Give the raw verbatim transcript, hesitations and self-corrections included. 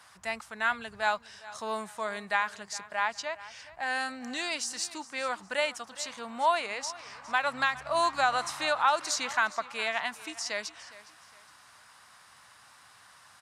Ik denk voornamelijk wel gewoon voor hun dagelijkse praatje. Um, nu is de stoep heel erg breed, wat op zich heel mooi is. Maar dat maakt ook wel dat veel auto's hier gaan parkeren en fietsers.